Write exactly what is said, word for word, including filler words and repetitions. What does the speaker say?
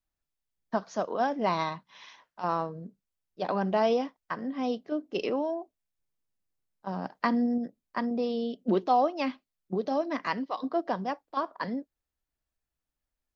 Thật sự á là, ờ, dạo gần đây á, ảnh hay cứ kiểu ờ, anh anh đi buổi tối nha, buổi tối mà ảnh vẫn cứ cầm laptop ảnh